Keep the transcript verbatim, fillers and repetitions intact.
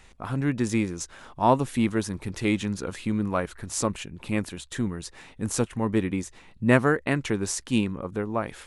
A hundred diseases, all the fevers and contagions of human life, consumption, cancers, tumors, and such morbidities, never enter the scheme of their life.